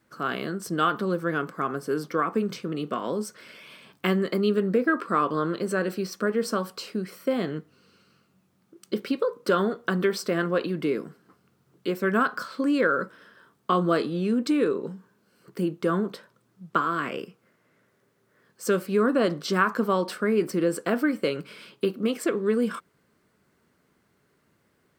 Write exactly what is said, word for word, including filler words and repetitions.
clients, not delivering on promises, dropping too many balls. And an even bigger problem is that if you spread yourself too thin, if people don't understand what you do, if they're not clear on what you do, they don't buy. So if you're the jack of all trades who does everything, it makes it really hard.